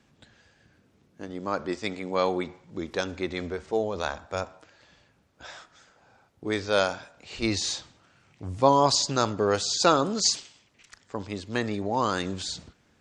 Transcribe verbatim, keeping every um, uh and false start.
And you might be thinking, well, we, we've done Gideon before that, but with uh, his vast number of sons from his many wives,